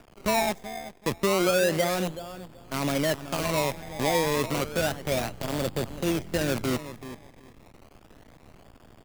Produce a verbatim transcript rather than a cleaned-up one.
Pass to feel layer done. Now my next final layer is my craft path. I'm going to put two center boots